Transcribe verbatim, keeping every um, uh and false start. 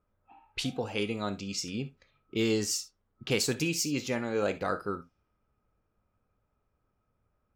people hating on D C is... Okay, so D C is generally like darker